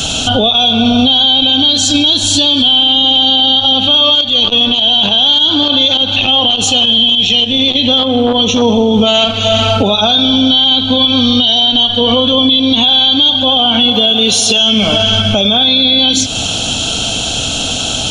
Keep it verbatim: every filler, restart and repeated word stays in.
وأنا لمسنا السماء فوجدناها ملئت حرسا شديدا وشهبا وأنا كنا نقعد منها مقاعد للسمع فمن يستمع